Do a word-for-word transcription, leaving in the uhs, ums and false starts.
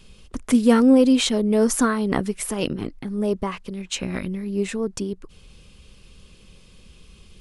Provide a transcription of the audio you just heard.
But the young lady showed no sign of excitement and lay back in her chair in her usual deep,